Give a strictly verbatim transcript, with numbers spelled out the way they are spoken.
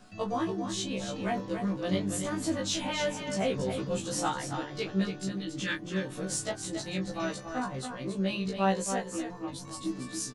A wild cheer rent the room, and instanter the chairs and tables were pushed aside, but Dick Middleton and Jack Norfolk stepped into the improvised prize ring made by the set across the stoops.